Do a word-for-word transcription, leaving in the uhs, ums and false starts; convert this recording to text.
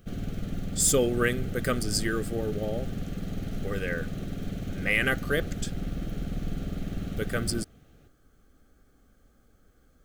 Soul Ring becomes a zero four wall, or their Mana Crypt becomes a